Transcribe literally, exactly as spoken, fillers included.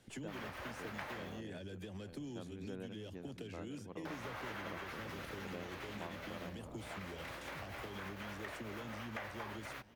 qui ont de la crise sanitaire liée à la dermatose nodulaire contagieuse et les accords de libre-échange entre l'Union européenne et les pays du Mercosur. Après la mobilisation lundi et mardi à Bruxelles.